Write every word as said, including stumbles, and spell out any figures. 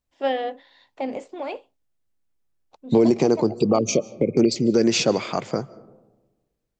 فكان اسمه ايه؟ مش بقول لك فاكره انا كان كنت اسمه ايه. بعشق كرتون اسمه داني الشبح، عارفه؟